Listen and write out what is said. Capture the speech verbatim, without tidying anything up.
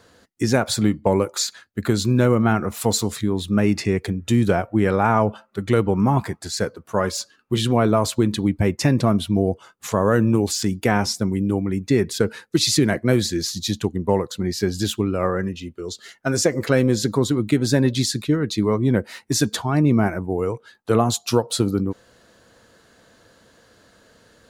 is absolute bollocks, because no amount of fossil fuels made here can do that. We allow the global market to set the price, which is why last winter we paid ten times more for our own North Sea gas than we normally did. So Rishi Sunak knows this. He's just talking bollocks when he says this will lower energy bills. And the second claim is, of course, it would give us energy security. Well, you know, it's a tiny amount of oil. The last drops of the North